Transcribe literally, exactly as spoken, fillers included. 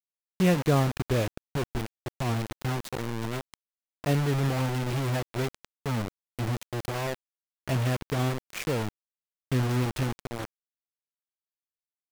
He had gone to bed, hoping to find counsel in the night, and in the morning he had waked firm in his resolve, and had gone to show in the intention.